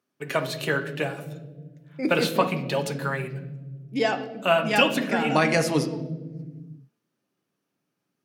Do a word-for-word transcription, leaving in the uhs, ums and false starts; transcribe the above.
when it comes to character death. That is fucking Delta Green. Yep. Uh, yep. Delta Green. My guess was